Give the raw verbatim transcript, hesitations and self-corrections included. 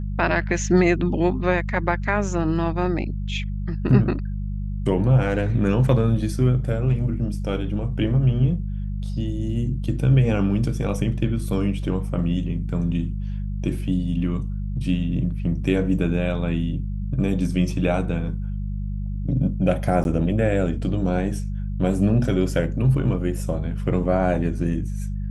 Parar com esse medo bobo, vai acabar casando novamente. Tomara. Não, falando disso, eu até lembro de uma história de uma prima minha que, que também era muito assim, ela sempre teve o sonho de ter uma família, então de ter filho, de, enfim, ter a vida dela e, né, desvencilhar da, da casa da mãe dela e tudo mais, mas nunca deu certo. Não foi uma vez só, né? Foram várias vezes.